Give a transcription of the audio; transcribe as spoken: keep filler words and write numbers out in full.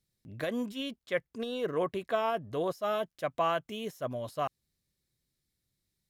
गञ्जि चट्नि रोटिका दोसा चपाति समोसा